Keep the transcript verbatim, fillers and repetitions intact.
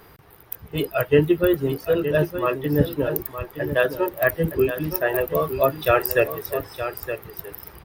He identifies himself as multinational and does not attend weekly synagogue or church services.